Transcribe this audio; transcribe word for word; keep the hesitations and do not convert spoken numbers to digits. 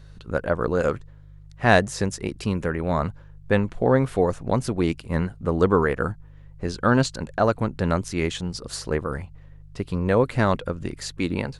that ever lived, had, since eighteen thirty-one, been pouring forth once a week in The Liberator his earnest and eloquent denunciations of slavery, taking no account of the expedient